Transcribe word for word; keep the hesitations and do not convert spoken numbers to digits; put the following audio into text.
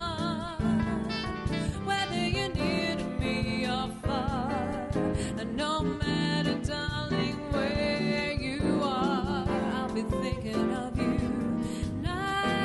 whether you're near to me or far, and no matter, darling, where you are, I'll be thinking of you.